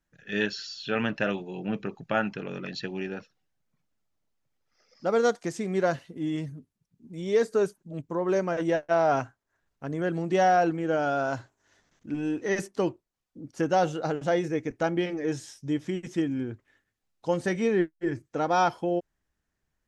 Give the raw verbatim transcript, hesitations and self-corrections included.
Es realmente algo muy preocupante lo de la inseguridad. La verdad que sí, mira, y, y esto es un problema ya a nivel mundial, mira, l- esto se da a raíz de que también es difícil conseguir trabajo,